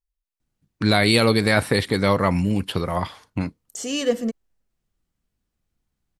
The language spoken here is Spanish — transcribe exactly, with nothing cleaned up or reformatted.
La I A lo que te hace es que te ahorra mucho trabajo. Mm. Sí, definitivamente.